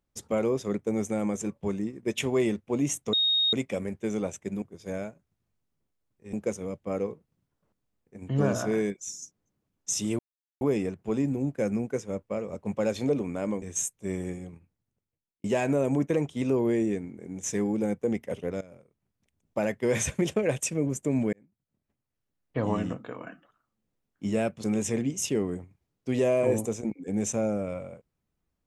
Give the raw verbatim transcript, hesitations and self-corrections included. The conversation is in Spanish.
disparos, ahorita no es nada más el poli. De hecho, güey, el poli históricamente es de las que nunca, o sea, eh, nunca se va a paro. Nah. Entonces, sí, güey, el poli nunca, nunca se va a paro. A comparación del UNAM, güey, este, y ya nada, muy tranquilo, güey, en, en C U, la neta, mi carrera, para que veas, a mí la verdad sí me gusta un buen. Qué Y, bueno, qué bueno. y ya, pues en el servicio, güey. Tú ya Oh, estás en, en esa.